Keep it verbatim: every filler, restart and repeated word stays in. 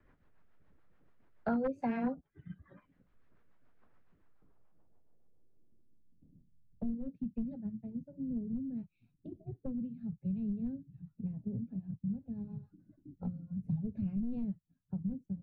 Ơi, sao? Ừ, thì tính là bán bánh xong rồi nhưng mà ít nhất tôi đi học cái này nhá là tôi cũng phải học mất uh, uh, sáu tháng nha, học mất sáu